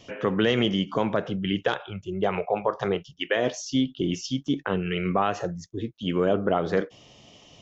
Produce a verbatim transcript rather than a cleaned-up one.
problemi di compatibilità intendiamo comportamenti diversi che i siti hanno in base al dispositivo e al browser